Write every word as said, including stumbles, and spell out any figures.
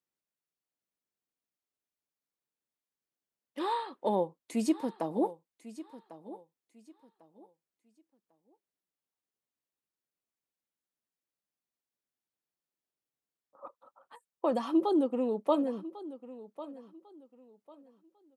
어 뒤집혔다고? 어 뒤집혔다고? 어 뒤집혔다고? 뒤집혔다고? 헐 나 한 번도 그런 거 못 봤는 한 번도 그런 거 못 봤는 한 번도 그런 거 못 봤는 한 번도